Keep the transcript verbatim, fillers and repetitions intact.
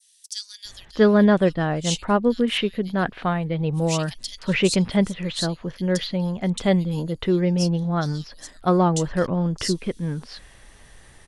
Still another died, and probably she could not find any more, for she contented herself with nursing and tending the two remaining ones, along with her own two kittens.